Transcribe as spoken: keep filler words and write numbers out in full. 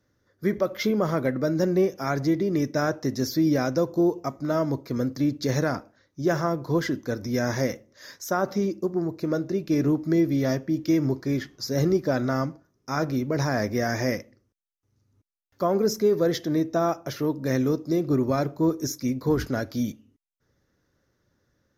विपक्षी महागठबंधन ने आरजेडी नेता तेजस्वी यादव को अपना मुख्यमंत्री चेहरा यहां घोषित कर दिया है। साथ ही उप मुख्यमंत्री के रूप में वीआईपी के मुकेश सहनी का नाम आगे बढ़ाया गया है। कांग्रेस के वरिष्ठ नेता अशोक गहलोत ने गुरुवार को इसकी घोषणा की।